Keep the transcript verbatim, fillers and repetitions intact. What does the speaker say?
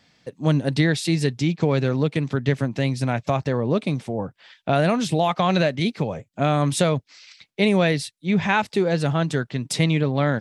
when a deer sees a decoy, they're looking for different things than I thought they were looking for. Uh, they don't just lock onto that decoy. Um, so anyways, you have to, as a hunter, continue to learn.